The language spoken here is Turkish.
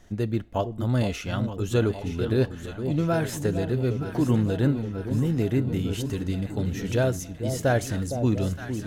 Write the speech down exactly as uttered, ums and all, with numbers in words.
de bir patlama yaşayan özel okulları, üniversiteleri ve bu kurumların neleri değiştirdiğini konuşacağız. İsterseniz buyurun